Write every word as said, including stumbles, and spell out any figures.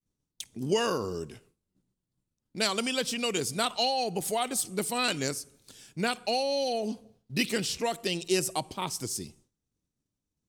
word. Now, let me let you know this. Not all, before I just define this, not all deconstructing is apostasy.